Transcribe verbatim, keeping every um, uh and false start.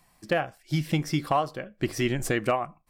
death. He thinks he caused it because he didn't save Dawn.